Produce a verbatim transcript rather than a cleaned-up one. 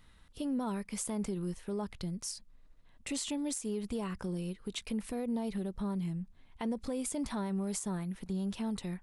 King Mark assented with reluctance. Tristram received the accolade which conferred knighthood upon him, and the place and time were assigned for the encounter.